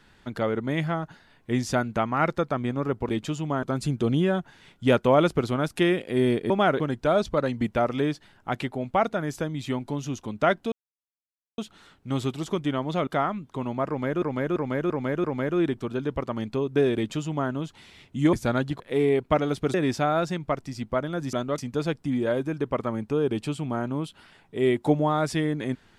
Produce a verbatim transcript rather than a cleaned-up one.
Blanca Bermeja, en Santa Marta también nos reportan derechos humanos en sintonía, y a todas las personas que eh, están conectadas para invitarles a que compartan esta emisión con sus contactos. Nosotros continuamos acá con Omar Romero, Romero, Romero, Romero, Romero, director del Departamento de Derechos Humanos, y hoy están allí eh, para las personas interesadas en participar en las distintas actividades del Departamento de Derechos Humanos, eh, cómo hacen en